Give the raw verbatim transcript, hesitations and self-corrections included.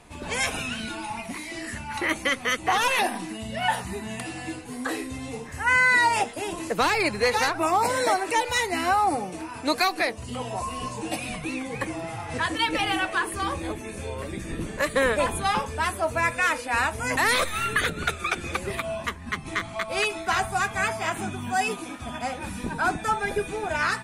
Vai, deixa. Tá bom, eu não quero mais não. Não quer o quê? Não pode. A tremedeira passou? Passou? Passou, foi a cachaça. E passou a cachaça, não foi? Olha o tamanho do buraco.